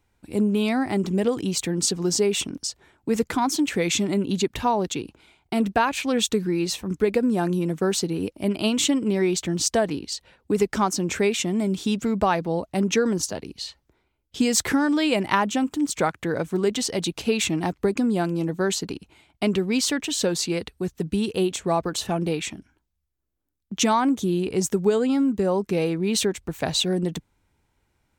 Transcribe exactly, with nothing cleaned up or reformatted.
in Near and Middle Eastern civilizations, with a concentration in Egyptology, and bachelor's degrees from Brigham Young University in Ancient Near Eastern Studies, with a concentration in Hebrew Bible and German Studies. He is currently an adjunct instructor of religious education at Brigham Young University and a research associate with the B H Roberts Foundation. John Gee is the William Bill Gay Research Professor in the